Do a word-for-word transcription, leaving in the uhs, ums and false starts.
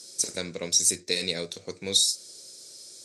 مثلا برمسيس الثاني أو تحتمس